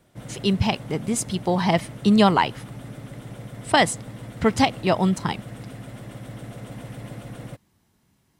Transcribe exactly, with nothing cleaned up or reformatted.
impact that these people have in your life. First, protect your own time.